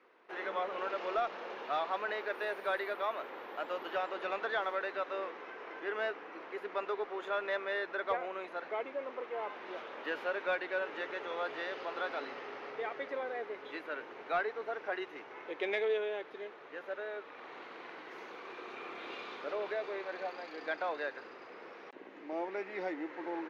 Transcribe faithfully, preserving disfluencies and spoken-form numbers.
के बाद उन्होंने बोला हम नहीं करते इस गाड़ी का काम, तो जहाँ तो जलंधर जाना पड़ेगा। तो फिर मैं किसी बंदों को पूछ रहा नहीं, मैं इधर का हूँ नहीं सर। गाड़ी का नंबर क्या आपका? जी सर, गाड़ी का जे के चौदह जे पंद्रह चालीस। आप ही चला रहे थे? जी सर, गाड़ी तो सर खड़ी थी। कितने का हुआ एक्सीडेंट? जी सर सर हो गया कोई मेरे ख्याल में घंटा हो गया। मामला जी हाईवे पेट्रोल